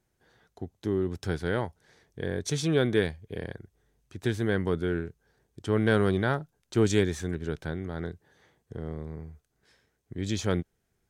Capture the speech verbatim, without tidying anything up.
곡들부터 해서요. 예, 칠십 년대 예, 비틀스 멤버들 존 레논이나 조지 해리슨을 비롯한 많은 어, 뮤지션